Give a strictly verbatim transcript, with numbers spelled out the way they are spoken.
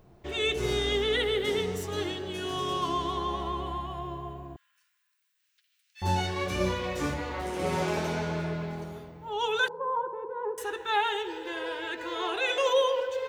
Belle, care lungi,